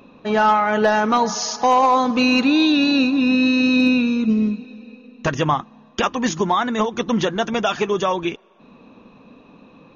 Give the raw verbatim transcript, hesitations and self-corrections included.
तर्जमा, क्या तुम इस गुमान में हो कि तुम जन्नत में दाखिल हो जाओगे?